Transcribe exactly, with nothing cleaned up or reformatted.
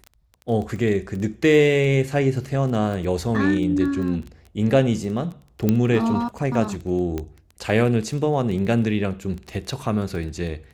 어, 그게 그 늑대 사이에서 태어난 여성이 이제 아, 좀 인간이지만 동물에 좀 아, 속해가지고 자연을 침범하는 인간들이랑 좀 대척하면서 이제